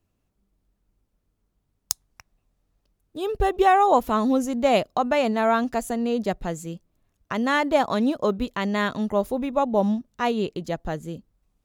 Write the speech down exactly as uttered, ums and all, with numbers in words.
Nyimpa biara wɔ fahodzi dɛ ɔbɛyɛ n'ara ankasa n'egyapadze, anaa dɛ ɔnye obi anaa nkorɔfo bi bɔbɔ mu ayɛ egyapadze.